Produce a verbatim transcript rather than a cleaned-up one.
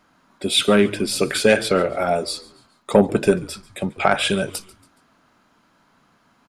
described his successor as "competent, compassionate".